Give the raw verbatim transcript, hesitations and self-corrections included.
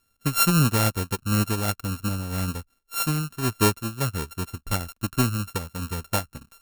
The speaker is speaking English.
He soon gathered that Major Lackland's memoranda seemed to refer to letters which had passed between himself and Judge Hawkins.